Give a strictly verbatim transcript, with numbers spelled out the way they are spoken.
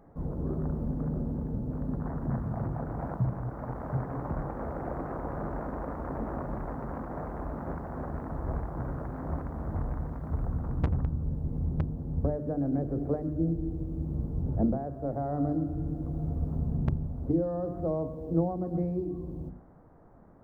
President and Missus Clinton, Ambassador Harriman, Heroes of Normandy,